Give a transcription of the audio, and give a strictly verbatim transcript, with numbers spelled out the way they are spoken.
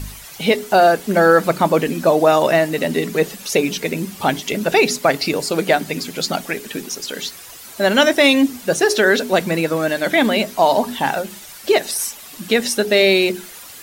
hit a nerve, the combo didn't go well, and it ended with Sage getting punched in the face by Teal. So again, things were just not great between the sisters. And then another thing, the sisters, like many of the women in their family, all have gifts. Gifts that they